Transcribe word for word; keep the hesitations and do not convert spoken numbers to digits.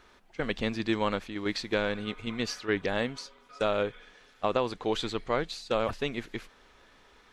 Trent McKenzie did one a few weeks ago, and he, he missed three games. So uh, that was a cautious approach. So I think if, if